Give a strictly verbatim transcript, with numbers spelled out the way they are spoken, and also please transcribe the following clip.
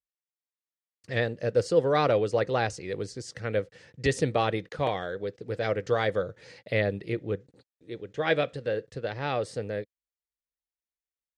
And uh, the Silverado was like Lassie. It was this kind of disembodied car with without a driver, and it would it would drive up to the to the house, and the